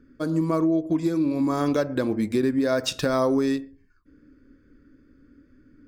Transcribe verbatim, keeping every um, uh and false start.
Oluvannyuma lw'okulya eŋŋoma ng'adda mu bigere bya kitaawe.